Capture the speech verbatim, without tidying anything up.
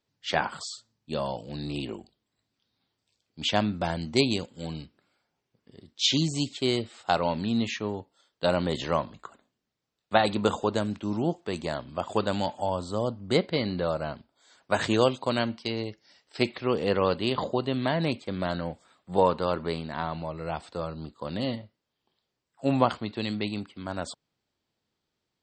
شخص یا اون نیرو، میشم بنده اون چیزی که فرامینشو دارم اجرا میکنم. و اگه به خودم دروغ بگم و خودم آزاد بپندارم و خیال کنم که فکر و اراده خود منه که منو وادار به این اعمال رفتار میکنه، اون وقت میتونیم بگیم که من از